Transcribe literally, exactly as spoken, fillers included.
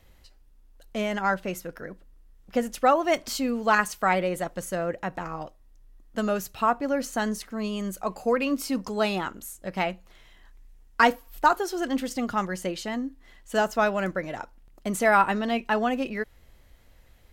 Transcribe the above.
in our Facebook group because it's relevant to last Friday's episode about the most popular sunscreens according to Glams, okay? I thought this was an interesting conversation, so that's why I want to bring it up. And Sarah, I'm gonna I want to get your